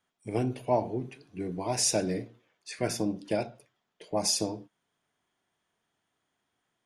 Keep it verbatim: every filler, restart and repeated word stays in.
vingt-trois route de Brassalet, soixante-quatre, trois cents